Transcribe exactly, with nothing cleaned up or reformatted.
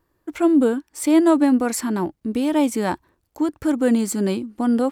बोसोरफ्रोमबो से नबेम्बर सानाव बे रायजोआ कुट फोरबोनि जुनै बन्द।